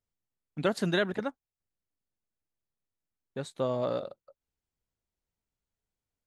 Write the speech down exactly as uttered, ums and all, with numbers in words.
انت رحت اسكندريه قبل كده يا اسطى؟